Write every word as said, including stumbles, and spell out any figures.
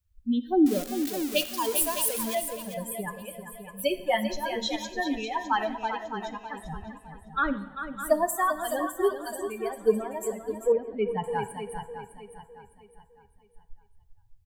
निहंग हे खालसा सैन्याचे सदस्य आहेत जे त्यांच्या विशिष्ट निळ्या पारंपरिक पोशाखासाठी आणि सहसा अलंकृत असलेल्या दुमालासाठी ओळखले जातात.